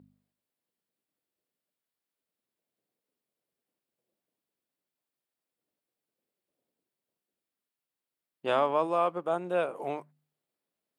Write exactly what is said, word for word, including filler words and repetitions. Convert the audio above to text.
Ya, vallahi abi ben de o